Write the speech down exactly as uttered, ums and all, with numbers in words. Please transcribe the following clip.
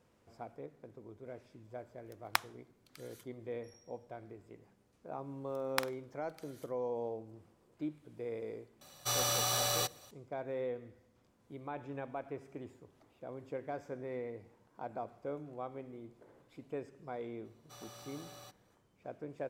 Sate, pentru cultura și civilizația Levantului, timp de opt ani de zile. Am uh, intrat într-o tip de în care imaginea bate scrisul și am încercat să ne adaptăm, oamenii citesc mai puțin și atunci